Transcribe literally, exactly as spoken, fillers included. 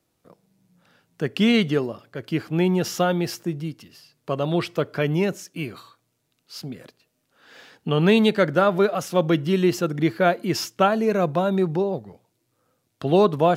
Такие дела, каких ныне сами стыдитесь, потому что конец их – смерть. Но ныне, когда вы освободились от греха и стали рабами Богу, плод ваш